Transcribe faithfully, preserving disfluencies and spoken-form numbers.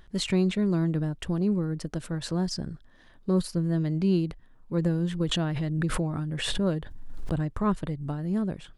The stranger learned about twenty words at the first lesson. Most of them, indeed, were those which I had before understood, but I profited by the others.